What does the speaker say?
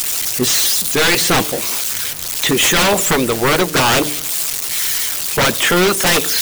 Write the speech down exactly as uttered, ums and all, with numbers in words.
is very simple. To show from the Word of God what true thanks